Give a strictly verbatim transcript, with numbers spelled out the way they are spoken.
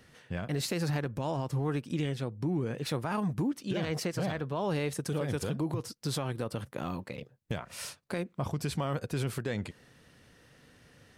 Ja. En dus steeds als hij de bal had, hoorde ik iedereen zo boeien. Ik zo, waarom boet iedereen ja, steeds als ja. hij de bal heeft? En toen had ik dat gegoogeld, toen zag ik dat, dacht ik, oh, oké. Okay. Ja, oké. Okay. Maar goed, het is, maar, het is een verdenking.